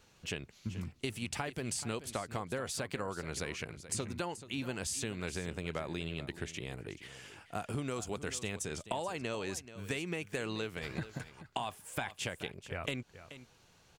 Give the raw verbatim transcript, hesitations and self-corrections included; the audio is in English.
Mm-hmm. If you type in Snopes dot com, they're a secular organization, so don't even assume there's anything about leaning into Christianity. Uh, who knows what their stance is? All I know is they make their living off fact-checking. Yep. And, and